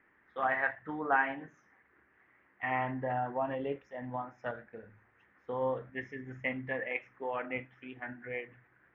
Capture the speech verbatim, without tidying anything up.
So I have two lines and uh, one ellipse and one circle. So this is the center, x coordinate three hundred,